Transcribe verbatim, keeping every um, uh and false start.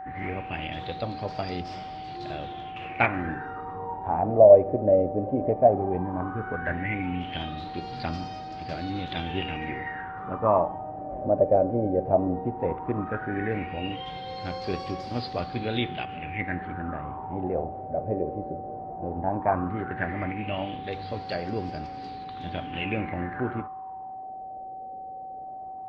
ที่เข้าไปอาจจะต้องเข้าไปตั้งฐานลอยขึ้นในพื้นที่ใกล้ๆบริเวณนั้นเพื่อกดดันไม่ให้มีการจุดซ้ำนะครับอันนี้ทางที่ทำอยู่แล้วก็มาตรการที่จะทำพิเศษขึ้นก็คือเรื่องของหากเกิดจุดฮอตสปอตขึ้นก็รีบดับอย่างให้ทันทีทันใดให้เร็วดับให้เร็วที่สุดรวมทั้งการที่ประชาสัมพันธ์พี่น้องได้เข้าใจร่วมกันนะครับในเรื่องของผู้ที่